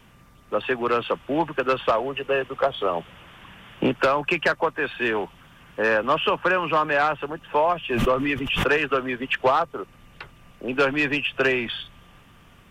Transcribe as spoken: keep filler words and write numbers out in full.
da segurança pública, da saúde e da educação. Então, o que que aconteceu? É, nós sofremos uma ameaça muito forte em dois mil e vinte e três, dois mil e vinte e quatro. Em dois mil e vinte e três,